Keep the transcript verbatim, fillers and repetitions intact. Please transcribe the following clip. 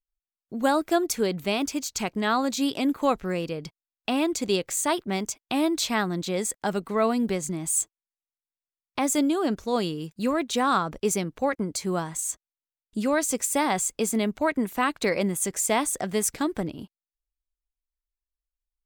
Welcome to Advantage Technology Incorporated and to the excitement and challenges of a growing business. As a new employee, your job is important to us. Your success is an important factor in the success of this company.